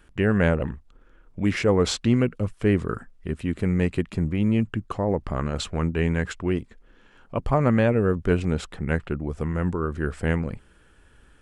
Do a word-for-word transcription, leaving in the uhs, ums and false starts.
Dear Madam, we shall esteem it a favor if you can make it convenient to call upon us one day next week, upon a matter of business connected with a member of your family.